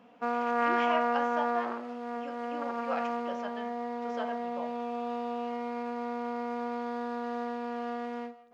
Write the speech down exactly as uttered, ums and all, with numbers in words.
You have a certain you you you are attracted to certain to certain people.